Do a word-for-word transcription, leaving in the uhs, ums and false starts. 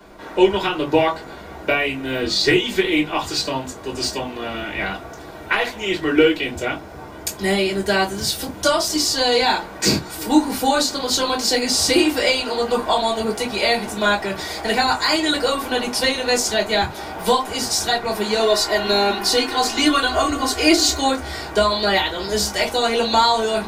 Ook nog aan de bak bij een uh, zeven-een achterstand. Dat is dan uh, ja, eigenlijk niet eens meer leuk, Inta. Nee, inderdaad. Het is fantastisch, uh, ja, vroege voorzet om het zo maar te zeggen. zeven-een om het nog allemaal nog een tikje erger te maken. En dan gaan we eindelijk over naar die tweede wedstrijd. Ja, wat is het strijdplan van Joas? En uh, zeker als Leroy dan ook nog als eerste scoort, dan, uh, ja, dan is het echt al helemaal heel erg